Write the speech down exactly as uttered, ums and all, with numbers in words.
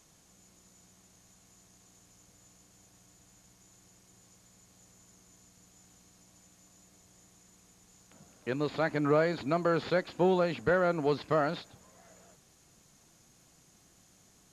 In the second race, number six, Foolish Baron, was first.